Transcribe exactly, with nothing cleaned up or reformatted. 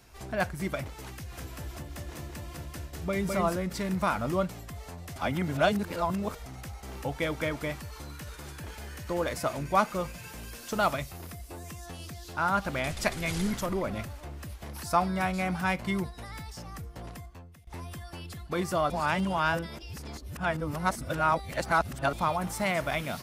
Hay là cái gì vậy? Bây giờ lên trên vả nó luôn. Anh em đừng đánh cho cái lon quá. Ok ok ok. Tôi lại sợ ông quá cơ. Chỗ nào vậy? À, thằng bé chạy nhanh như chó đuổi này. Xong nha anh em, hai kill. Bây giờ hòa anh hòa hai đừng hát lao pháo ăn xe với anh à?